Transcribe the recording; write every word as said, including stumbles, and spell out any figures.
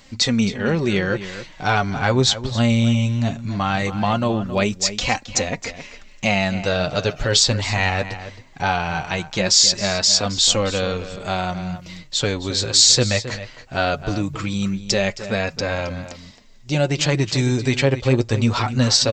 to me earlier, um, I was playing my mono white cat deck, and the other person had, uh, I guess, uh, some sort of, um, so it was a Simic uh, blue-green deck that, um, you know, they try to do, they try to play with the new hotness